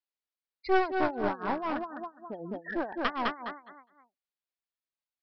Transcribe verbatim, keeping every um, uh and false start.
这个娃娃很可爱。